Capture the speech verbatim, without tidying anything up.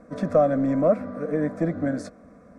İki tane mimar, elektrik mühendisi.